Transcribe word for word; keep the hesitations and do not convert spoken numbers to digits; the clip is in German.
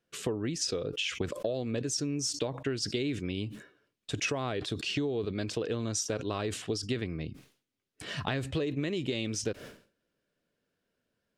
for research with all medicines doctors gave me to try to cure the mental illness that life was giving me. I have played many games that